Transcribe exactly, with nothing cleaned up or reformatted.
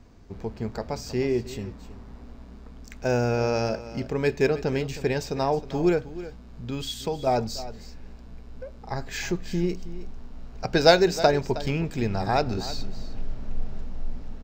um pouquinho o capacete. Uh, e prometeram também diferença na altura dos soldados. Acho que, apesar deles estarem um pouquinho inclinados,